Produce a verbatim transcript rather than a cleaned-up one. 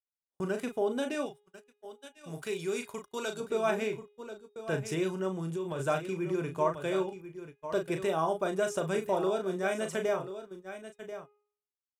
हुनखे फोन न ॾियो, मूंखे इहो ई खुटको लॻो पियो आहे त जे हुन मुंहिंजो मज़ाक़ी वीडियो रिकॉर्ड कयो त किथे आउं पंहिंजा सभई फॉलोअर विञाए न छॾियां।